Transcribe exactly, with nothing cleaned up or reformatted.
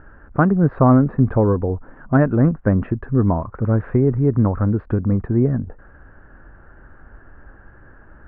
Finding the silence intolerable, I at length ventured to remark that I feared he had not understood me to the end.